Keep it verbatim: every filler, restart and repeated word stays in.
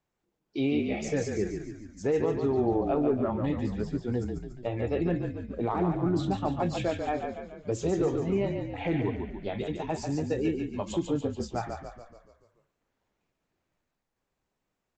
ايه احساس كده. زي برضو اول ما اغنيه ديسباسيتو نزلت، احنا تقريبا العالم كله سمعها ومحدش فاهم حاجه، بس هي الاغنيه حلوه، يعني انت حاسس ان انت ايه مبسوط وانت بتسمعها.